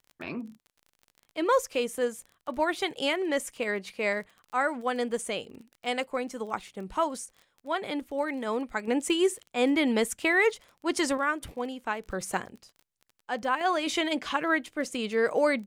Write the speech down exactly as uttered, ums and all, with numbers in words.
In most cases, abortion and miscarriage care are one and the same, and according to the Washington Post, one in four known pregnancies end in miscarriage, which is around twenty-five percent. A dilation and curettage procedure, or